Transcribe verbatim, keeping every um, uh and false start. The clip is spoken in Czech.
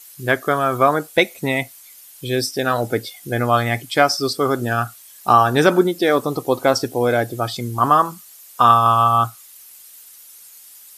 Ďakujeme veľmi pekne, že ste nám opäť venovali nejaký čas zo svojho dňa. A nezabudnite o tomto podcaste povedať vašim mamám a